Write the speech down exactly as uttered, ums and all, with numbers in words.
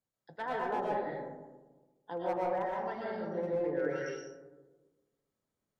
About eleven, I walked back to my home in Mayberry.